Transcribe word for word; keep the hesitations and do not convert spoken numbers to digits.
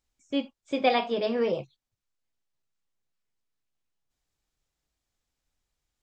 si, si te la quieres ver.